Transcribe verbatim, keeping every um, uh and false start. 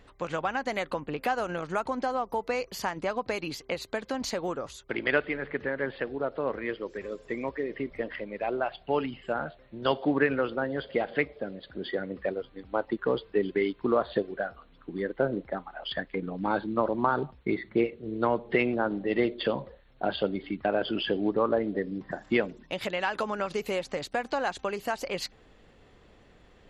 pues lo van a tener complicado. Nos lo ha contado a COPE Santiago Peris, experto en seguros. Primero tienes que tener el seguro a todo riesgo, pero tengo que decir que en general las pólizas no cubren los daños que afectan exclusivamente a los neumáticos del vehículo asegurado, ni cubiertas ni cámara. O sea que lo más normal es que no tengan derecho a solicitar a su seguro la indemnización. En general, como nos dice este experto, las pólizas es